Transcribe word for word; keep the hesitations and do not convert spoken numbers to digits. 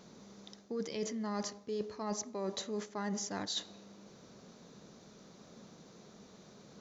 Would it not be possible to find such?